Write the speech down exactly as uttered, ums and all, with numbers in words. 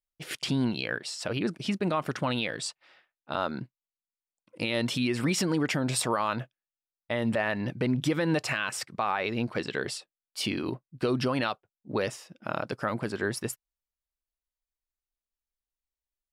fifteen years. So he was, he's been gone for twenty years. Um, and he has recently returned to Sauron and then been given the task by the Inquisitors to go join up with uh, the Crow Inquisitors. This